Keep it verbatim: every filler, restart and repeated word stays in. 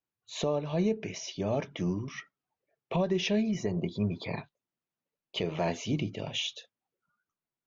سالهای بسیار دور پادشاهی زندگی میکرد که وزیری داشت.